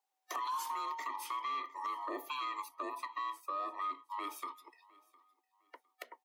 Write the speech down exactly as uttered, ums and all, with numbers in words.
Please will consider the Mafia responsible for the message.